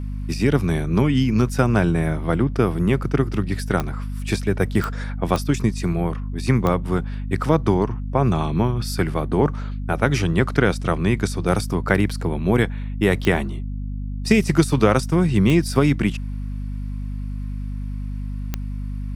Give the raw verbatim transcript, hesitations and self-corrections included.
резервная, но и национальная валюта в некоторых других странах, в числе таких Восточный Тимор, Зимбабве, Эквадор, Панама, Сальвадор, а также некоторые островные государства Карибского моря и Океании. Все эти государства имеют свои причины